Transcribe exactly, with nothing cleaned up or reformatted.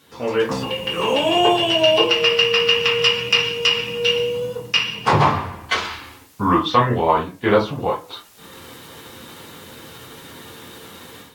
étranger. Le samouraï et la soubrette.